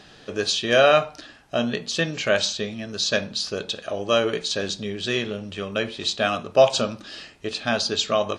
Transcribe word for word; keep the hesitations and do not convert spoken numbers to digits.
this year, and it's interesting in the sense that although it says New Zealand, you'll notice down at the bottom it has this rather